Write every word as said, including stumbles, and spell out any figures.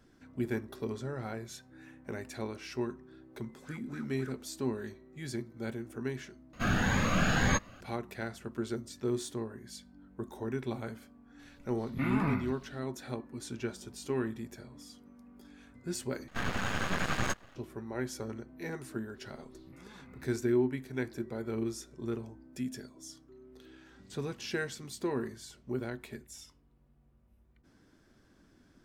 We then close our eyes, and I tell a short, completely made-up story using that information. The podcast represents those stories, recorded live, and I want you and your child's help with suggested story details. This way, for my son and for your child, because they will be connected by those little details. So let's share some stories with our kids.